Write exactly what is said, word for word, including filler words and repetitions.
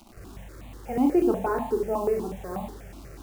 Can I take a bus to Broadway Hotel?